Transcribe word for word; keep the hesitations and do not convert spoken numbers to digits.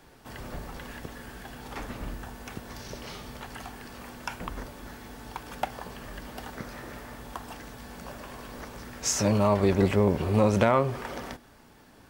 So now we will do nose down.